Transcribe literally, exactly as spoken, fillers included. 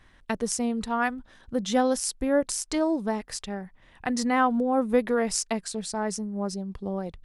At the same time, the jealous spirit still vexed her, and now more vigorous exercising was employed.